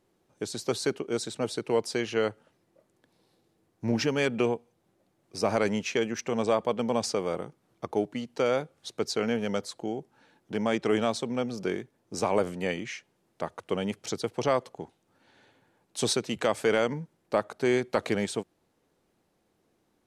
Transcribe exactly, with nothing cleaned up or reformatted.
Jestli, jste, jestli jsme v situaci, že můžeme jet do zahraničí, ať už to na západ nebo na sever, a koupíte speciálně v Německu, kdy mají trojnásobné mzdy, za levnějš, tak to není přece v pořádku. Co se týká firem, tak ty taky nejsou